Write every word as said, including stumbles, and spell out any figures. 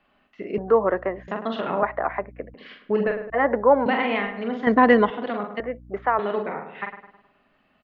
الظهر كانت الساعة اتناشر أو واحدة أو حاجة كده، والبنات جم بقى يعني مثلا بعد المحاضرة ما ابتدت بساعة إلا ربع حاجة.